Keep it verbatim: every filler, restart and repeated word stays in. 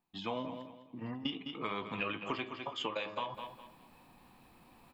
ils ont mis euh, comment dire, les projecteurs sur la F un.